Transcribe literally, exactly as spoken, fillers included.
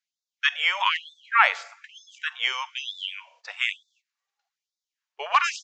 that you are Christ, the proof that you belong to him. But what does